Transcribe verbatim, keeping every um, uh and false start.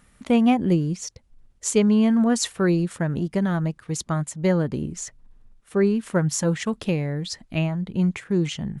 thing at least, Simeon was free from economic responsibilities, free from social cares and intrusion.